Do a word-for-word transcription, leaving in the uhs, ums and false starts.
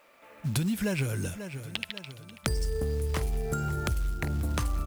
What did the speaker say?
Denis Flageol.